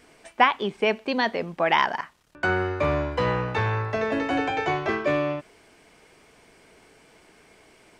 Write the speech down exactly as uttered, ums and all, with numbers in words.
Sexta y séptima temporada.